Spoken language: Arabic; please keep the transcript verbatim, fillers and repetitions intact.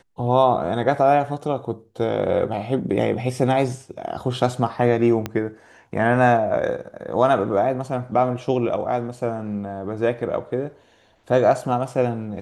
اه انا جات عليا فتره كنت آه، بحب، يعني بحس ان انا عايز اخش اسمع حاجه ليهم كده. يعني انا آه، وانا ببقى قاعد مثلا بعمل شغل او قاعد مثلا آه، بذاكر او كده، فجاه اسمع مثلا